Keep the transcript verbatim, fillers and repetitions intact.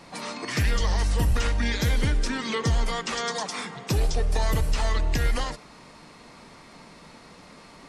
Real hustle, baby, ain't it feel that time? Dope about a park.